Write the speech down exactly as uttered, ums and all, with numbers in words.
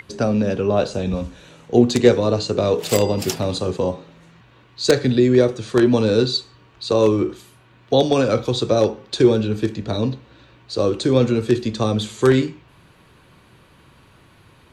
Down there, the lights ain't on. Altogether, that's about twelve hundred pounds so far. Secondly, we have the three monitors. So one monitor costs about two hundred and fifty pounds. So two hundred and fifty times three